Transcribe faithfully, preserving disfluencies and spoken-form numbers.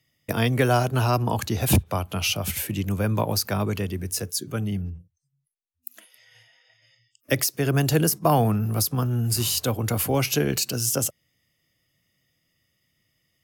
eingeladen haben, auch die Heftpartnerschaft für die Novemberausgabe der D B Z zu übernehmen. Experimentelles Bauen, was man sich darunter vorstellt, das ist das